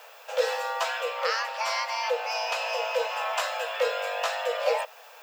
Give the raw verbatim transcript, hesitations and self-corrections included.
How can it be?